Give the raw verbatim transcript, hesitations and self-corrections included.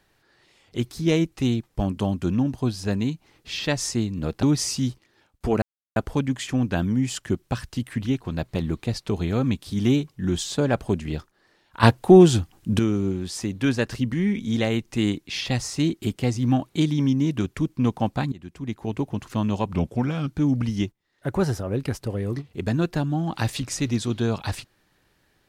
et qui a été pendant de nombreuses années chassé, notamment aussi pour la, la production d'un musc particulier qu'on appelle le castoreum et qu'il est le seul à produire. À cause de ces deux attributs, il a été chassé et quasiment éliminé de toutes nos campagnes et de tous les cours d'eau qu'on trouvait en Europe. Donc on l'a un peu oublié. À quoi ça servait le castoreum ? Eh bien notamment à fixer des odeurs, à fi-